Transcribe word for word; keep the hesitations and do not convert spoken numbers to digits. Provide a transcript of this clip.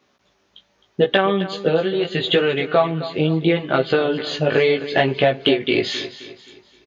The town's earliest history recounts Indian assaults, raids, and captivities.